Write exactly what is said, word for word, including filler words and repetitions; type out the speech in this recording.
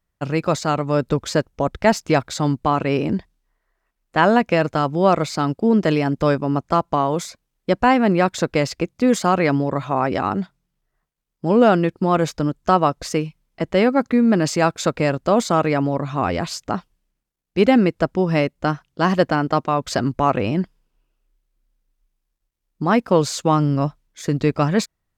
Rikosarvoitukset podcast-jakson pariin. Tällä kertaa vuorossa on kuuntelijan toivoma tapaus ja päivän jakso keskittyy sarjamurhaajaan. Mulle on nyt muodostunut tavaksi, että joka kymmenes jakso kertoo sarjamurhaajasta. Pidemmittä puheitta lähdetään tapauksen pariin. Michael Swango syntyi